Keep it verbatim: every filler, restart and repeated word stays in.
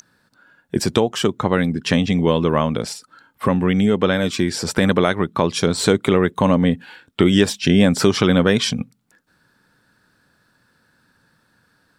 It's a talk show covering the changing world around us, from renewable energy, sustainable agriculture, circular economy, to E S G and social innovation.